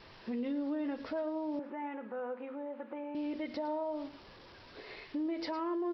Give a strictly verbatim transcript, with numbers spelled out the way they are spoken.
Who knew in her clothes and a buggy with a baby doll? Me Tom